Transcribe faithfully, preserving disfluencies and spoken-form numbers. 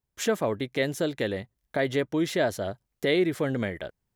खुबश्या फावटीं कॅन्सल केलें, काय जे पयशे आसा, तेय रिफंड मेळटात.